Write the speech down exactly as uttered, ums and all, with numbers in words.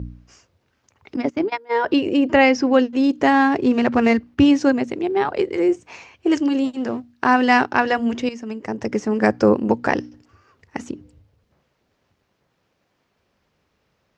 Y me hace miau, miau, y, y trae su bolita y me la pone en el piso y me hace miau, miau. Él es, él es muy lindo. Habla, habla mucho y eso me encanta que sea un gato vocal. Así.